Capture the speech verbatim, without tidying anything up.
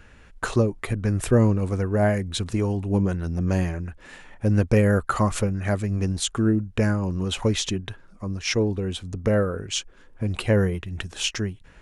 cloak had been thrown over the rags of the old woman and the man, and the bare coffin, having been screwed down, was hoisted on the shoulders of the bearers and carried into the street.